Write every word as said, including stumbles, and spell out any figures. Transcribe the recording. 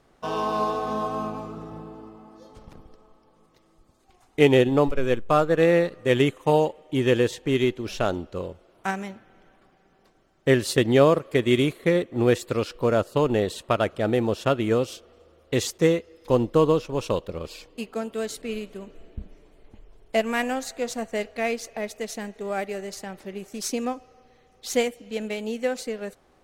En el nombre del Padre, del Hijo y del Espíritu Santo. Amén. El Señor, que dirige nuestros corazones para que amemos a Dios, esté con todos vosotros. Y con tu espíritu. Hermanos que os acercáis a este santuario de San Felicísimo, sed bienvenidos y recibid